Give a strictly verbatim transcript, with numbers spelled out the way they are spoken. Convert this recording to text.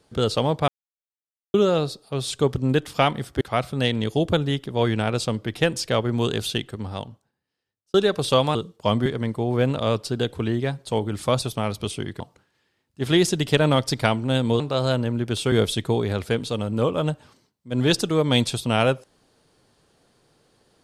bedre sommerpause, og skubbe den lidt frem i kvartfinalen i Europa League, hvor United som bekendt skal op imod F C København. Tidligere på sommeren, Brøndby er min gode ven og tidligere kollega, Torgild Foss hos Uniteds besøg. De fleste de kender nok til kampene, mod der havde jeg nemlig besøg af F C K i halvfemserne og nullerne, men vidste du, at Manchester United